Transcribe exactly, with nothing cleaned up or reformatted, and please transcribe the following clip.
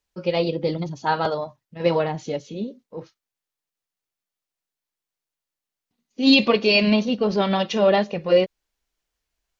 que era ir de lunes a sábado, nueve horas y así. Uf. Sí, porque en México son ocho horas que puedes